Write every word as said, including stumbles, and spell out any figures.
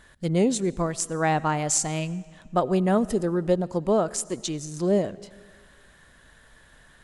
The news reports the rabbi as saying, "But we know through the rabbinical books that Jesus lived."